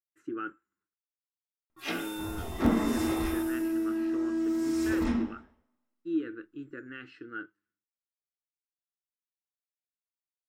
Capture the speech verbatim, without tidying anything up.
Festival International Short Film Festival, I R International